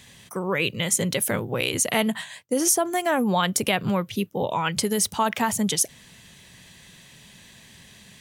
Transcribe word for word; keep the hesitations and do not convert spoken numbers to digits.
greatness in different ways. And this is something I want to get more people onto this podcast and just